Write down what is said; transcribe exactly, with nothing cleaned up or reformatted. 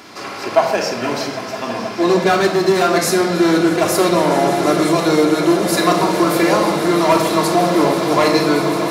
C'est parfait, c'est bien aussi. Pour nous permettre d'aider un maximum de, de personnes, on a besoin de, de dons. C'est maintenant qu'il faut le faire. Plus on aura de financement, plus on pourra aider de